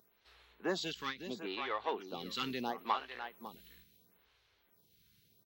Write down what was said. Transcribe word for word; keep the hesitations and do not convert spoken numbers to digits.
This is Frank this McGee, is Frank your host McGee, on Sunday Night Monitor. Sunday Night Monitor.